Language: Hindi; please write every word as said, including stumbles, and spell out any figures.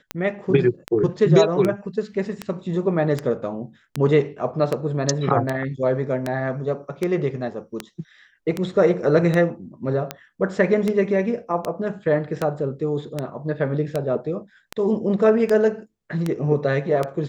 मैं खुद बिल्कुल खुद से जा रहा हूँ, बिल्कुल। मैं खुद से कैसे सब चीजों को मैनेज करता हूँ। मुझे अपना सब कुछ मैनेज भी हाँ करना है, एंजॉय भी करना है, मुझे अब अकेले देखना है सब कुछ। एक उसका एक अलग है मजा। बट सेकेंड चीज है क्या कि आप अपने फ्रेंड के साथ चलते हो, उस- अपने फैमिली के साथ जाते हो, तो उन, उनका भी एक अलग ये होता है कि आपको